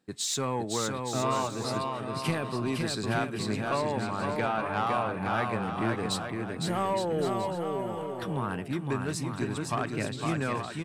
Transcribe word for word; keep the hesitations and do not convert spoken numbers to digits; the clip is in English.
It's so it's worth so oh, this is, I can't believe this is happening. Oh my God, how am I going to do this? No. Come on, if you've been listening to this podcast, you know.